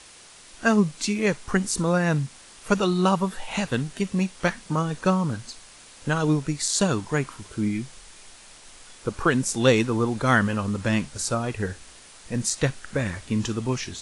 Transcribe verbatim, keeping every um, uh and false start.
"Oh dear, Prince Milan, for the love of heaven give me back my garment, and I will be so grateful to you." The prince laid the little garment on the bank beside her, and stepped back into the bushes.